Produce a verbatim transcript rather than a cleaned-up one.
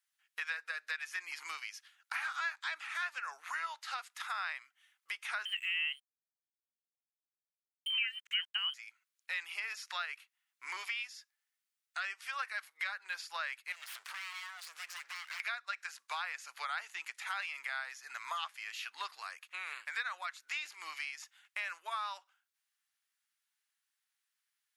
that that, that is in these movies. I, I, I'm having a real tough time because in his, like, movies, I feel like I've gotten this, like, in Sopranos and things like that. I got, like, this bias of what I think Italian guys in the mafia should look like. Mm. And then I watch these movies, and while